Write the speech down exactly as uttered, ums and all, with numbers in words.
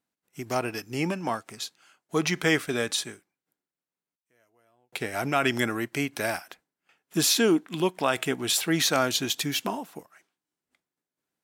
He bought it at Neiman Marcus. What'd you pay for that suit? Yeah, well, okay, I'm not even going to repeat that. The suit looked like it was three sizes too small for him.